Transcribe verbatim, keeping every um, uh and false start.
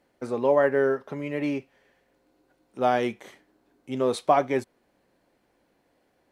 as a lowrider community, like, you know, the spot gets